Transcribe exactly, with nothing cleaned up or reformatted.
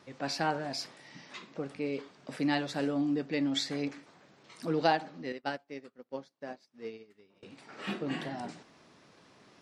pasadas, porque ao final o salón de plenos é o lugar de debate, de propostas, de, de contra